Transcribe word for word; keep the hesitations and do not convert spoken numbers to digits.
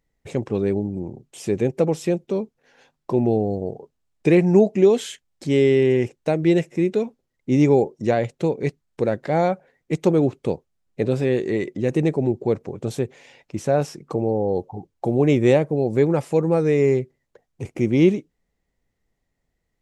ejemplo, de un setenta por ciento, como tres núcleos que están bien escritos y digo, ya, esto es por acá, esto me gustó. Entonces, eh, ya tiene como un cuerpo. Entonces, quizás como, co- como una idea, como ve una forma de escribir